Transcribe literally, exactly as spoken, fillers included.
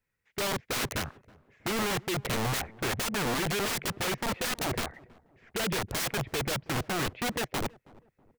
Scan StarCard. Seamlessly connect with other major marketplace and shopping cart. Schedule package pickups and find cheapest